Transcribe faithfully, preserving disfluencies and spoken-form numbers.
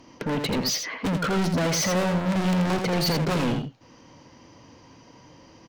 operatives increased by several million liters a day.